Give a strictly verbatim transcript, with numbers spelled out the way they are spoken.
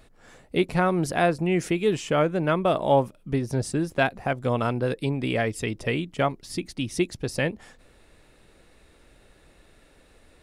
It comes as new figures show the number of businesses that have gone under in the A C T jumped sixty-six percent